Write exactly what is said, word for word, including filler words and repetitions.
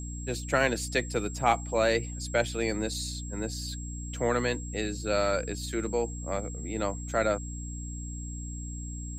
just trying to stick to the top play, especially in this in this tournament, is uh, is suitable. Uh, you know, try to